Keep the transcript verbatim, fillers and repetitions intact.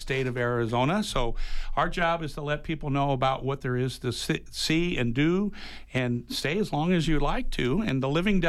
state of Arizona. So our job is to let people know about what there is to see and do and stay as long as you like to. And the Living